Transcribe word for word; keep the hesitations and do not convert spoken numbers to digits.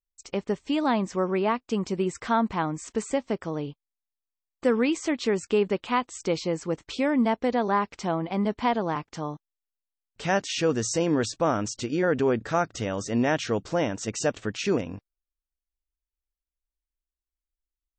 if the felines were reacting to these compounds specifically. The researchers gave the cats dishes with pure nepentolactone and nepentolactol. Cats show the same response to iridoid cocktails in natural plants except for chewing.